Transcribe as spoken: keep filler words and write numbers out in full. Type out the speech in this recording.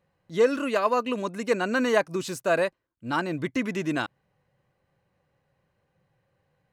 ಎಲ್ರೂ ಯಾವಾಗ್ಲೂ ಮೊದ್ಲಿಗೆ ನನ್ನನ್ನೇ ಯಾಕ್ ದೂಷಿಸ್ತಾರೆ? ನಾನೇನ್ ಬಿಟ್ಟಿ ಬಿದ್ದಿದೀನಾ?